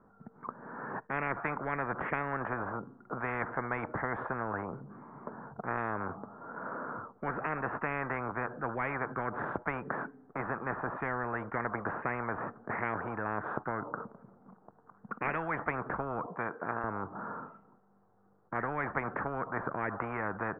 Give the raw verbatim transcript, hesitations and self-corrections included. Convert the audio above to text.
And I think one of the challenges there for me personally um, was understanding that the way that God speaks isn't necessarily going to be the same as how he last spoke. I'd always been taught that, um, I'd always been taught this idea that